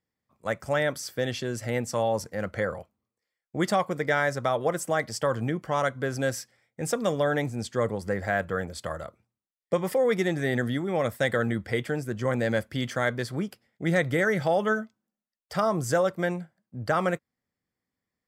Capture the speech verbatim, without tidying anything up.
like clamps, finishes, handsaws, and apparel. We talk with the guys about what it's like to start a new product business and some of the learnings and struggles they've had during the startup. But before we get into the interview, we want to thank our new patrons that joined the M F P tribe this week. We had Gary Halder, Tom Zellickman, Dominic